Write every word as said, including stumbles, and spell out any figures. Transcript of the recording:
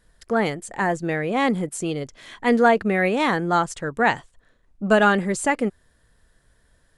glance as Marianne had seen it, and like Marianne lost her breath. But on her second